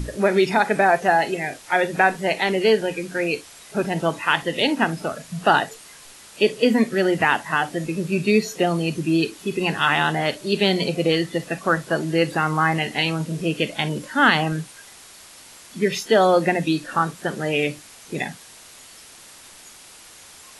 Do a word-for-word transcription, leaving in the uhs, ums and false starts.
when we talk about, uh, you know, I was about to say, and it is like a great potential passive income source, but it isn't really that passive because you do still need to be keeping an eye on it, even if it is just a course that lives online and anyone can take it anytime. You're still going to be constantly, you know,